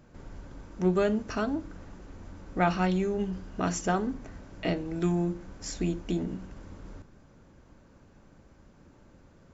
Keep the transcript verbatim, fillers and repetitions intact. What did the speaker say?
Ruben Pang Rahayu Mahzam and Lu Suitin